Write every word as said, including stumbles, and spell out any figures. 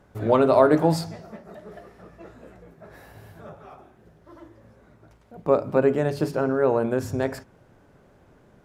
One of the articles. But, but again, it's just unreal. And this next